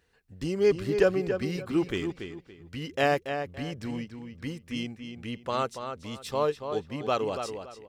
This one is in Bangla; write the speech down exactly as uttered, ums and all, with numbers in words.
ডিমে ভিটামিন বি গ্রুপের বি এক, বি দুই, বি তিন, বি পাঁচ, বি ছয় ও বি বারো আছে।